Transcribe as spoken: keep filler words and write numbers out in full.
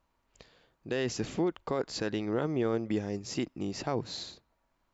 There IS A Food Court Selling Ramyeon behind Sydney's House